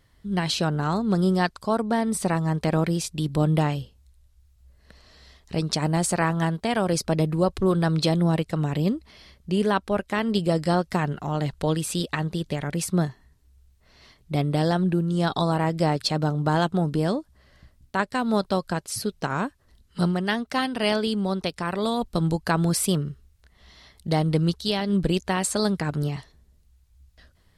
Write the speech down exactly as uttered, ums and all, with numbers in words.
nasional mengingat korban serangan teroris di Bondi. Rencana serangan teroris pada dua puluh enam Januari kemarin dilaporkan digagalkan oleh polisi anti-terorisme. Dan dalam dunia olahraga cabang balap mobil, Takamoto Katsuta memenangkan rally Monte Carlo pembuka musim. Dan demikian berita selengkapnya.